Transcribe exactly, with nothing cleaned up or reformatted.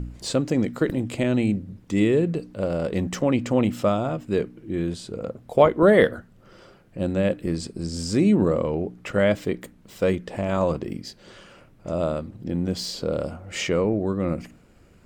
Something that Crittenden County did uh, in twenty twenty-five that is uh, quite rare, and that is zero traffic fatalities. Uh, in this uh, show, we're going to